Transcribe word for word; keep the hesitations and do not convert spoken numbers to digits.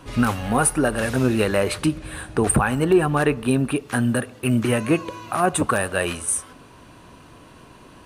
ना मस्त लग रहा है एकदम रियलिस्टिक। तो फाइनली हमारे गेम के अंदर इंडिया गेट आ चुका है गाइस।